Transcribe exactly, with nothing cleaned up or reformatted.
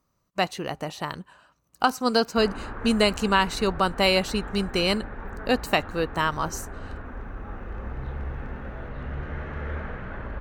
Becsületesen. Azt mondod, hogy mindenki más jobban teljesít, mint én. Öt fekvő támasz.